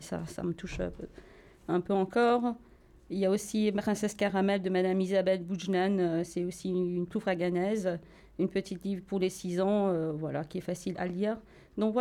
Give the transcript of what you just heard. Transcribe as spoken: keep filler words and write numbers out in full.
Ça, ça me touche un peu encore. Il y a aussi Princesse Caramel de Madame Isabelle Boujnan, c'est aussi une ploufraganaise, une petite livre pour les six ans, euh, voilà, qui est facile à lire. Donc,